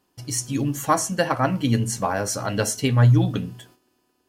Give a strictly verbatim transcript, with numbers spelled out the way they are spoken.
ist die umfassende Herangehensweise an das Thema Jugend.